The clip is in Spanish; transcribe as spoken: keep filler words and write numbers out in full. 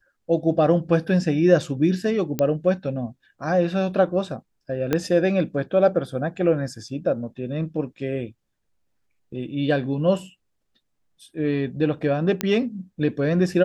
ocupar un puesto enseguida, subirse y ocupar un puesto, no. Ah, eso es otra cosa. Allá le ceden el puesto a la persona que lo necesita, no tienen por qué. Y, y algunos eh, de los que van de pie le pueden decir